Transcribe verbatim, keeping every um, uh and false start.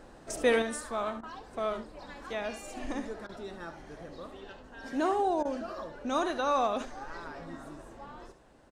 experience for for yes. Did your country have the temple? No, no, not at all.